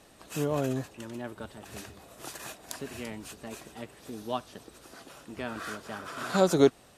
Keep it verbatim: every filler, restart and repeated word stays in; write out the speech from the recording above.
Right. Yeah, we never got to actually sit here and just actually watch it and go into what's out of it. That was a good